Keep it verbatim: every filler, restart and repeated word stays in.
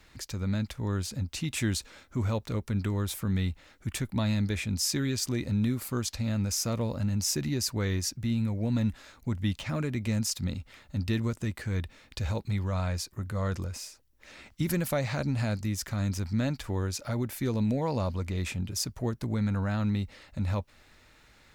Thanks to the mentors and teachers who helped open doors for me, who took my ambitions seriously and knew firsthand the subtle and insidious ways being a woman would be counted against me, and did what they could to help me rise regardless. Even if I hadn't had these kinds of mentors, I would feel a moral obligation to support the women around me and help